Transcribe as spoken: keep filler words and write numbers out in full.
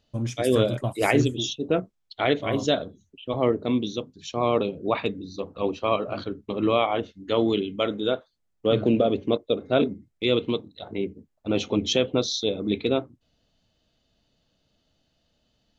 هو مش مستاهل ايوه، تطلع في هي عايزه في الصيف و... الشتاء. عارف، اه. عايزه في شهر كام بالظبط؟ في شهر واحد بالظبط، او شهر اخر، اللي هو عارف الجو البرد ده، اللي هو مم. يكون بقى بتمطر ثلج. هي بتمطر يعني. انا ش- كنت شايف ناس قبل كده